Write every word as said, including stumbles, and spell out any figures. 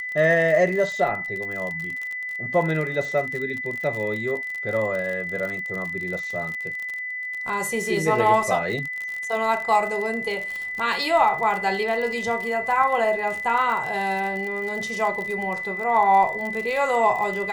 È, è rilassante come hobby, un po' meno rilassante per il portafoglio, però è veramente un hobby rilassante. Ah, sì, Tu sì, invece che sono, so- fai? sono d'accordo con te. Ma io, guarda, a livello di giochi da tavola, in realtà eh, non, non ci gioco più molto, però un periodo ho giocato